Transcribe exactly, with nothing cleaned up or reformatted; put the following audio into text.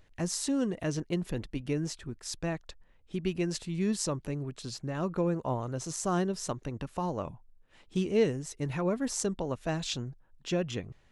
As soon as an infant begins to expect, he begins to use something which is now going on as a sign of something to follow. He is, in however simple a fashion, judging.